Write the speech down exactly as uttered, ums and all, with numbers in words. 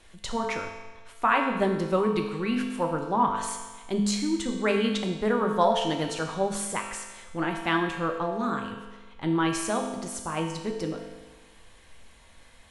torture, five of them devoted to grief for her loss, and two to rage and bitter revulsion against her whole sex when I found her alive, and myself the despised victim of